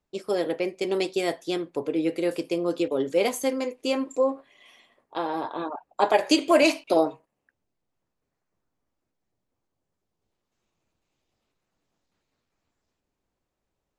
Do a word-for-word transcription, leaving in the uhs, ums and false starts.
hijo, de repente no me queda tiempo, pero yo creo que tengo que volver a hacerme el tiempo a, a- a partir por esto.